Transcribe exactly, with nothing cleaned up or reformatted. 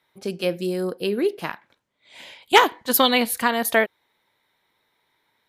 to give you a recap. Yeah, just want to kind of start